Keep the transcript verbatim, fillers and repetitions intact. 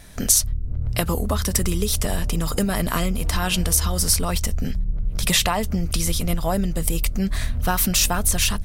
Er beobachtete die Lichter, die noch immer in allen Etagen des Hauses leuchteten. Die Gestalten, die sich in den Räumen bewegten, warfen schwarze Schatten